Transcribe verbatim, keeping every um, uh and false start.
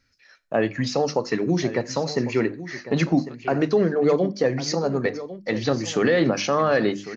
Avec huit cents, je crois que c'est le rouge, et quatre cents, c'est le violet. Mais du coup, admettons une longueur d'onde qui a huit cents nanomètres. Elle vient du Soleil, machin, elle est,